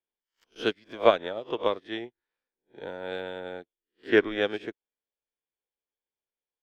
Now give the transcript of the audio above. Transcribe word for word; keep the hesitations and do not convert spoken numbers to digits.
przewidywania, to bardziej e, kierujemy się